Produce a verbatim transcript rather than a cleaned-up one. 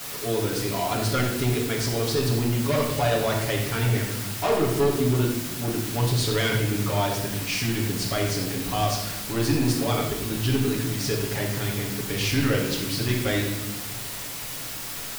all of us, you know, I just don't think it makes a lot of sense. And when you've got a player like Cade Cunningham, I would have thought he would have, would have want to surround him with guys that can shoot and can space and can pass. Whereas in this lineup, it legitimately could be said that Cade Cunningham is the best shooter out of this group. Saddiq Bey